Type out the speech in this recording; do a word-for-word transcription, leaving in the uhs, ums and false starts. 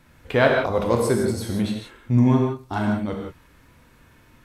aber trotzdem ist es für mich nur ein